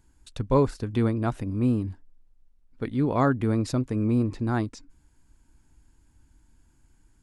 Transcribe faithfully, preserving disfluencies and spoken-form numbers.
to boast of doing nothing mean, but you are doing something mean tonight.